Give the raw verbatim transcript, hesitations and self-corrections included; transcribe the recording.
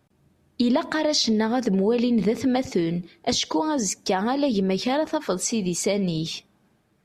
Ilaq arrac-nneɣ ad mwalin d atmaten, acku azekka ala gma-k ara tafeḍ s idisan-ik.